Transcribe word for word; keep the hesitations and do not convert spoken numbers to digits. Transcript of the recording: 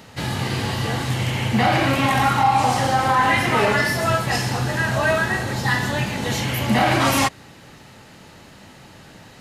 No, do we have a call to the line? This is my first one that's coconut oil in it, which naturally conditions the